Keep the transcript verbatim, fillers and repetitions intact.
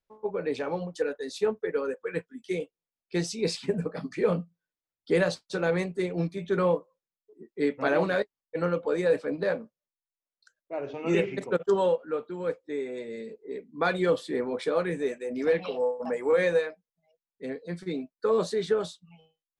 poco le llamó mucho la atención, pero después le expliqué que él sigue siendo campeón, que era solamente un título eh, para una vez que no lo podía defender. Claro, eso no y después lo tuvo, lo tuvo este, eh, varios eh, boxeadores de, de nivel como Mayweather, eh, en fin, todos ellos